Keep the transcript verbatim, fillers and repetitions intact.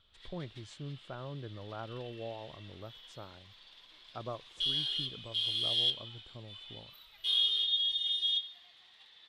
point he soon found in the lateral wall on the left side, about three feet above the level of the tunnel floor.